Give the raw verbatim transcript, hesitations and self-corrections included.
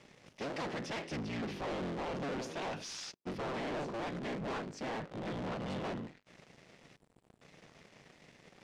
I think I protected you from all those thefts before I was elected once, yeah.